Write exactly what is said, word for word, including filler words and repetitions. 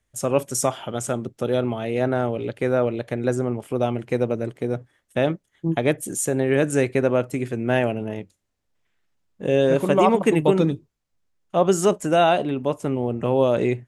اتصرفت صح مثلا بالطريقة المعينة ولا كده، ولا كان لازم المفروض اعمل كده بدل كده، فاهم؟ مم. حاجات سيناريوهات زي كده بقى بتيجي في دماغي وانا نايم. ده آه، كله فدي عقلك ممكن يكون. الباطني. اه بالظبط، ده عقل الباطن، واللي هو ايه،